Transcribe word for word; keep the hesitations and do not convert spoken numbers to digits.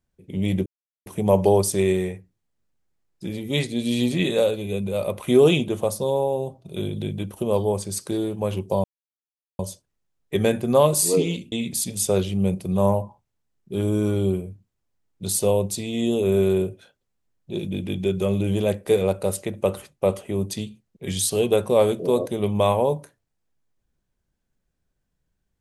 Oui, de prime abord, c'est, c'est- oui, je, je- je dis, a a priori, de façon, euh, de, de prime abord, c'est ce que moi je pense. Et maintenant, Oui, si, et s'il s'agit maintenant, euh, de sortir, euh, de, de, de, de- d'enlever la, ca- la casquette patri- patriotique, je serais d'accord avec toi oui, que le Maroc,